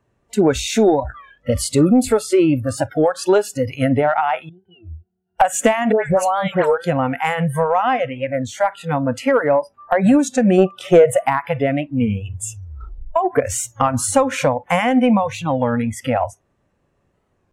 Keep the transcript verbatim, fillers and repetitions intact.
to assure that students receive the supports listed in their I E P. A standardized curriculum and variety of instructional materials are used to meet kids' academic needs. Focus on social and emotional learning skills.